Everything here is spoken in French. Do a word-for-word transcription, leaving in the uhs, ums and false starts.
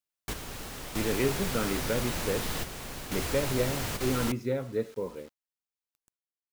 Il réside dans les vallées sèches, les clairières et en lisière des forêts.